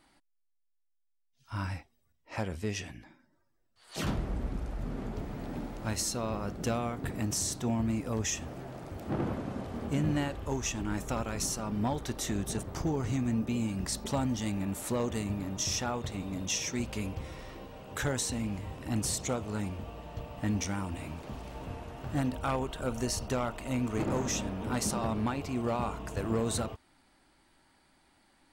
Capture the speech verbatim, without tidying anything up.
I had a vision. I saw a dark and stormy ocean. In that ocean, I thought I saw multitudes of poor human beings plunging and floating and shouting and shrieking, cursing and struggling and drowning. And out of this dark, angry ocean, I saw a mighty rock that rose up